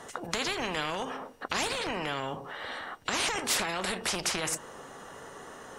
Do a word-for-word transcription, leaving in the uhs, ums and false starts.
They didn't know. I didn't know. I had childhood P T S D.